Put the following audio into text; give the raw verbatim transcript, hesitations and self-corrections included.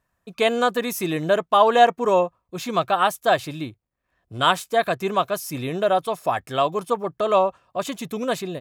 केन्ना तरी सिलिंडर पावल्यार पुरो अशी म्हाका आस्त आशिल्ली. नाश्त्याखातीर म्हाका सिलिंडराचो फाटलाव करचो पडटलो अशें चिंतूंक नाशिल्लें.